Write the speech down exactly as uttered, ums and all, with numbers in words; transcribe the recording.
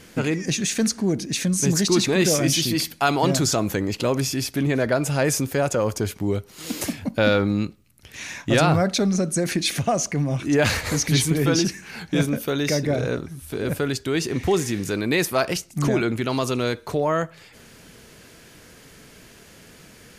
darin. Ich, ich find's gut. Ich find's ein richtig gut, ne? guter ich, ich, ich, I'm on ja. to something. Ich glaube, ich, ich bin hier in einer ganz heißen Fährte auf der Spur. ähm, Also ja. man merkt schon, es hat sehr viel Spaß gemacht. Ja, das wir sind völlig, wir sind völlig, äh, völlig durch im positiven Sinne. Nee, es war echt cool, ja. irgendwie nochmal so eine Core-